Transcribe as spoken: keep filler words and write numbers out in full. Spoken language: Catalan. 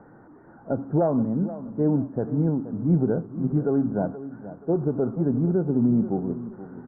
Actualment té uns set mil llibres digitalitzats, tots a partir de llibres de domini públic.